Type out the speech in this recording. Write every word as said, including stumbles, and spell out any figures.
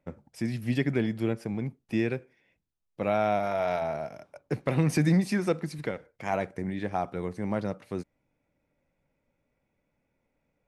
Você divide aquilo ali durante a semana inteira pra, pra não ser demitido, sabe? Porque você fica, caraca, terminei de rápido, agora não tenho mais nada pra fazer.